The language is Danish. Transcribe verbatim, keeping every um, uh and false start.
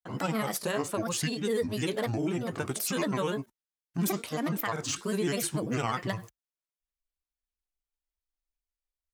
Forandringer er større for muslimet med hjælp af målinger, der betyder noget. Men så kan man faktisk udvikle små mirakler.